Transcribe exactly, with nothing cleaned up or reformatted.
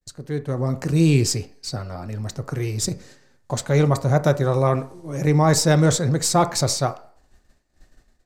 Pitäisikö tyytyä vain kriisi-sanaan, ilmastokriisi, koska ilmastohätätilalla on eri maissa ja myös esimerkiksi Saksassa